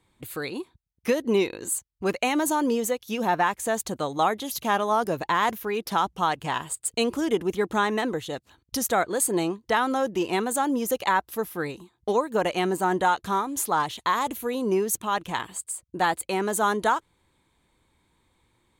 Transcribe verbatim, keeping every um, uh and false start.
Free? Good news! With Amazon Music, you have access to the largest catalog of ad-free top podcasts included with your Prime membership. To start listening, download the Amazon Music app for free or go to amazon.com slash ad-free news podcasts. That's Amazon dot com.